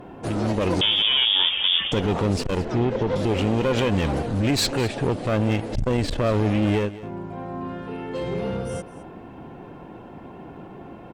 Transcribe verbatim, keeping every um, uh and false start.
bardzo tego koncertu pod dużym wrażeniem. Bliskość od pani Stanisławy Lijet.